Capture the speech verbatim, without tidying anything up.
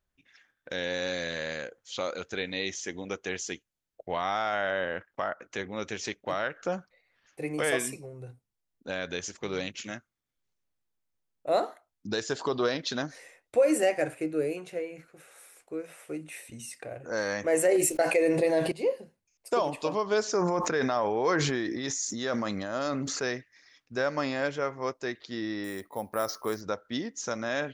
É, só, eu treinei segunda, terça e quarta, segunda, terça e Eu quarta. treinei só Foi, segunda. é, daí você ficou doente, né? Hã? Daí você ficou doente, né? Pois é, cara, fiquei doente, aí ficou, foi difícil, cara. É, Mas aí, você tá querendo treinar que dia? Desculpa então, te tô pra ver se eu vou treinar hoje e, e amanhã, não sei. Daí amanhã já vou ter que comprar as coisas da pizza, né?